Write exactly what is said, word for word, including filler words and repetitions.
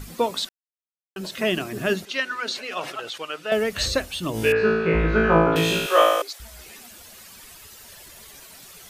Box Canine has generously offered us one of their exceptional. This is a competition prize.